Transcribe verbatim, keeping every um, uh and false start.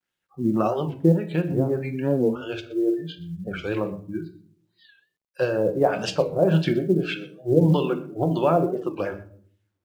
van die Lauwenskerk, hè, die, ja. die nu helemaal gerestaureerd is. Dat heeft heel lang geduurd. Uh, ja, en de stad Parijs natuurlijk, dus wonderlijk, wonderwaardig is dat blijven